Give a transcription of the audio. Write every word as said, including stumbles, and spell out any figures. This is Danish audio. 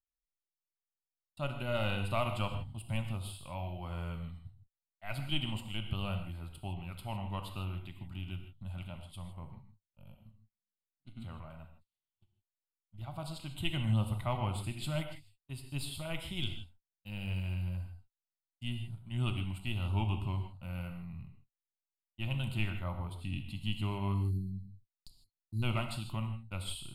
Så er det der starterjob hos Panthers, og øh, ja, så bliver de måske lidt bedre, end vi havde troet, men jeg tror nok godt stadigvæk, det kunne blive lidt en halvgrim sæson for dem. Øh, Carolina. Vi har faktisk også lidt kickernyheder fra Cowboys. Det er desværre ikke, det, det er desværre ikke helt øh, de nyheder, vi måske havde håbet på. Øh, jeg hentede en kicker, Cowboys. De, de gik jo... Det havde jo lang tid kun deres